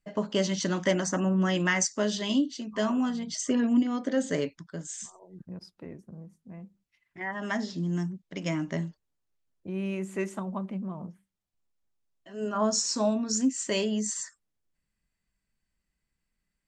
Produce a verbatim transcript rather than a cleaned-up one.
porque a gente não tem nossa mamãe mais com a gente, então a gente se reúne em outras épocas. Oh, meus pêsames, né? Ah, imagina, obrigada. E vocês são quantos irmãos? Nós somos em seis.